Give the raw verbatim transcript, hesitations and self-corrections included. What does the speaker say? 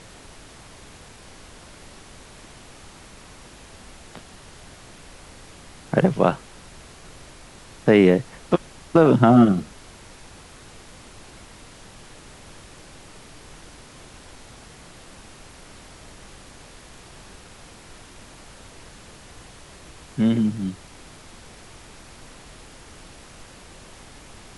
अरे वाह, सही है। तो मतलब हाँ। हम्म हम्म हम्म।